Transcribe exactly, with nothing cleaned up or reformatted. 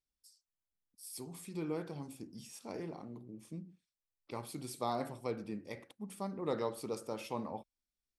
So viele Leute haben für Israel angerufen. Glaubst du, das war einfach, weil die den Act gut fanden? Oder glaubst du, dass da schon auch